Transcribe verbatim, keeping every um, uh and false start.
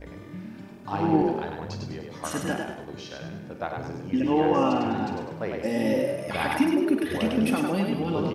I knew that I wanted to be a part of that evolution, that that was an easy yes to turn into a place. That was